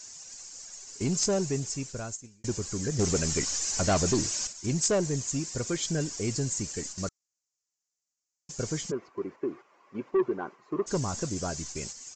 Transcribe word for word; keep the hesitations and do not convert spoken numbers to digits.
Insolvency பிராசில் ஈடுபட்டுள்ள நிறுவனங்கள், அதாவது இன்சால்வென்சி ப்ரொஃபஷனல் ஏஜென்சிகள் மற்றும் ப்ரொஃபஷனல்ஸ் குறித்து இப்போது நான் சுருக்கமாக விவாதிப்பேன்.